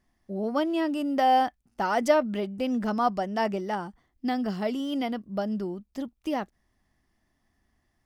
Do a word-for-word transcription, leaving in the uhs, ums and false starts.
ಓವನ್ಯಾಗಿಂದ ತಾಜಾ ಬ್ರೆಡ್ಡಿನ್ ಘಮ ಬಂದಾಗೆಲ್ಲಾ ನಂಗ್ ಹಳೀ ನೆನಪ್ ಬಂದು ತೃಪ್ತಿ ಆಗ್ತದ.